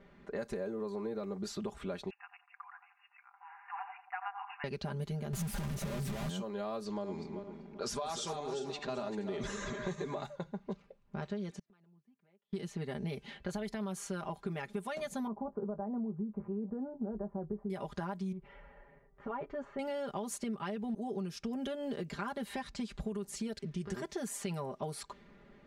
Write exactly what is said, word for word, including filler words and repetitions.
R T L oder so, nee, dann bist du doch vielleicht nicht getan mit den ganzen Fans. Das war schon, ja, also man, man das war das schon war nicht gerade angenehm. Immer. Warte, jetzt ist meine Musik weg. Hier ist sie wieder. Nee, das habe ich damals äh, auch gemerkt. Wir wollen jetzt noch mal kurz über deine Musik reden, ne? Deshalb bist du ja auch da. Die zweite Single aus dem Album Uhr ohne Stunden, äh, gerade fertig produziert. Die dritte Single aus